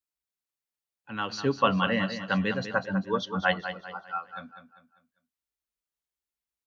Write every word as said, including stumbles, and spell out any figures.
En el seu palmarès també destaquen dues medalles de plata al camp.